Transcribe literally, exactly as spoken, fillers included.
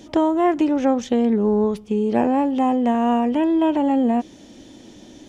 Togar di los rauselos, tira la la la la la la la la.